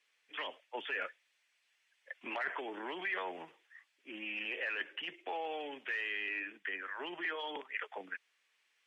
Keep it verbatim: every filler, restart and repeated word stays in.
Trump. O sea, Marco Rubio y el equipo de, de Rubio y los congresistas